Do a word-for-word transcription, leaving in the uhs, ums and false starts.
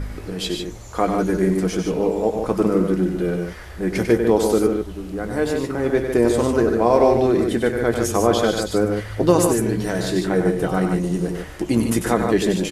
şey, karnında bebeğini taşıdı, o, o kadın öldürüldü, köpek dostları öldürüldü. Yani her şeyini kaybetti. En sonunda var olduğu ekibe karşı savaş açtı. O da aslında elindeki her şeyi kaybetti, aynı gibi. Bu intikam peşine düştü.